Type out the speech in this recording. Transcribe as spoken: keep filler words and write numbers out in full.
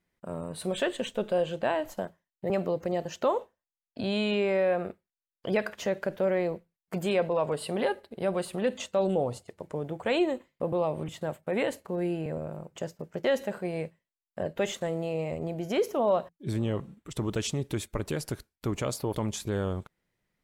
э, сумасшедшее, что-то ожидается, но не было понятно что. И я как человек, который... Где я была восемь лет, я восемь лет читала новости по поводу Украины, была вовлечена в повестку и э, участвовала в протестах, и э, точно не, не бездействовала. Извини, чтобы уточнить, то есть в протестах ты участвовала в том числе...